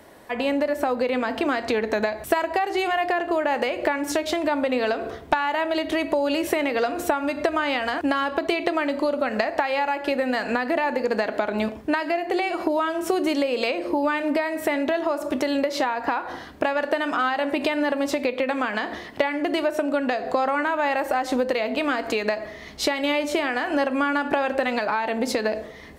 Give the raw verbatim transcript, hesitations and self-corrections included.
അടിയന്തര സൗകര്യമാക്കി മാറ്റിയെടുത്തത്. സർക്കാർ ജീവനക്കാർ കൂടാതെ കൺസ്ട്രക്ഷൻ കമ്പനികളും പാരാമിലിറ്ററി പോലീസ് സേനകളും സംയുക്തമായാണ് നാൽപ്പത്തിയെട്ട് മണിക്കൂർ കൊണ്ട് തയ്യാറാക്കിയതെന്ന് നഗരാധികൃതർ പറഞ്ഞു. നഗരത്തിലെ ഹുവാങ്സു ജില്ലയിലെ ഹുവാൻഗാങ് സെൻട്രൽ ഹോസ്പിറ്റലിന്റെ ശാഖ പ്രവർത്തനം ആരംഭിക്കാൻ നിർമ്മിച്ച കെട്ടിടമാണ് രണ്ട് ദിവസം കൊണ്ട് കൊറോണ വൈറസ് ആശുപത്രിയാക്കി മാറ്റിയത്. ശനിയാഴ്ചയാണ് നിർമ്മാണ പ്രവർത്തനങ്ങൾ ആരംഭിച്ചത്.